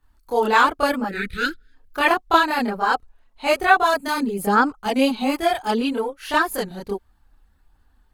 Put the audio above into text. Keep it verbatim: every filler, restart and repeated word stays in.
કોલાર પર મરાઠા, કડપ્પાના નવાબ, હૈદરાબાદના નિઝામ અને હૈદર અલીનું શાસન હતું.